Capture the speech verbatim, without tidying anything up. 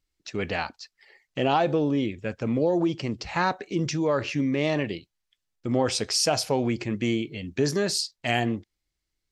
to adapt. And I believe that the more we can tap into our humanity, the more successful we can be in business and